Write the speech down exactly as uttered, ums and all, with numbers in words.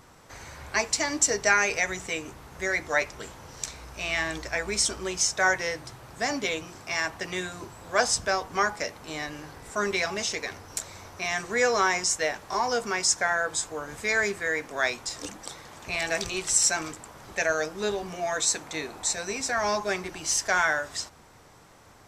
I tend to dye everything very brightly, and I recently started vending at the new Rust Belt Market in Ferndale, Michigan, and realized that all of my scarves were very, very bright, and I need some that are a little more subdued. So these are all going to be scarves.